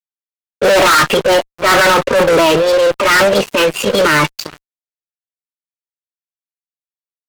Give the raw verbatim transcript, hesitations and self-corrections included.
Le rapide davano problemi in entrambi i sensi di marcia.